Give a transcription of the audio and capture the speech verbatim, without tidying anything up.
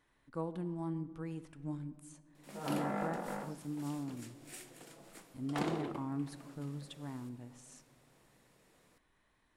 Golden One breathed once, and her breath was a moan, and then their arms closed around us.